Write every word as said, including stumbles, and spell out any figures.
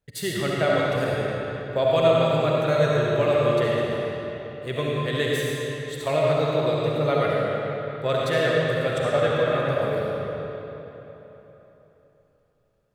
କିଛି ଘଣ୍ଟା ମଧ୍ୟରେ, ପବନ ବହୁମାତ୍ରାରେ ଦୁର୍ବଳ ହୋଇଯାଇଥିଲା, ଏବଂ ଫେଲିକ୍ସ ସ୍ଥଳଭାଗକୁ ଗତି କଲାବେଳେ ପର୍ଯ୍ୟାୟ ଏକ ଝଡ଼ରେ ପରିଣତ ହୋଇଗଲା।